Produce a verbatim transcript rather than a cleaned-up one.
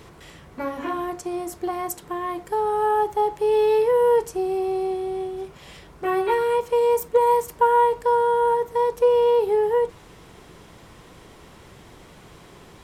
My heart is blessed by God, the beauty. My life is blessed by God, the deity.